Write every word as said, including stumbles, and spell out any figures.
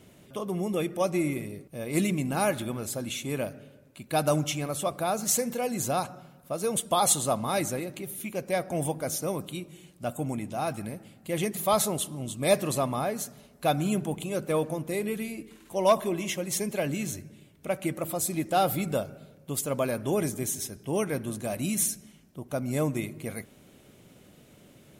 Todo mundo aí pode é, eliminar, digamos, essa lixeira que cada um tinha na sua casa e centralizar, fazer uns passos a mais, aí aqui fica até a convocação aqui da comunidade, né? Que a gente faça uns, uns metros a mais, caminhe um pouquinho até o container e coloque o lixo ali, centralize. Para quê? Para facilitar a vida dos trabalhadores desse setor, né? Dos garis, do caminhão de, que